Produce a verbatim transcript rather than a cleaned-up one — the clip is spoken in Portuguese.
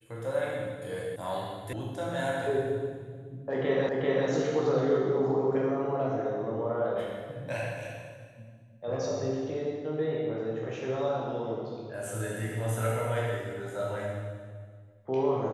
Porto Alegre. Então, puta merda. É que, é que essa de Porto Alegre eu, eu, vou- eu quero namorar, tá ligado? Vou namorar, tipo. Ela só tem que querer também, mas a gente vai chegar lá em algum momento. Essa daí tem que mostrar pra mãe, tem que avisar a mãe. Porra.